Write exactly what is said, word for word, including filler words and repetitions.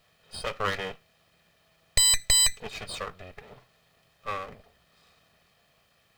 separate it, it should start beeping. Um,